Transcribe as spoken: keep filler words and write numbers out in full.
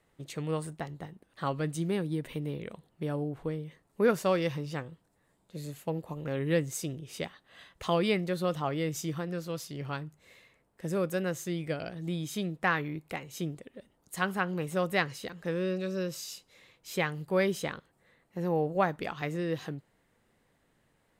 你全部都是淡淡的。好，本集没有业配内容，不要误会。我有时候也很想就是疯狂的任性一下，讨厌就说讨厌，喜欢就说喜欢。可是我真的是一个理性大于感性的人，常常每次都这样想，可是就是想归想，但是我外表还是很